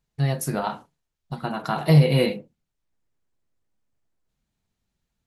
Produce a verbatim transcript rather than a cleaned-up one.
のやつが、なかなか、ええ、ええ、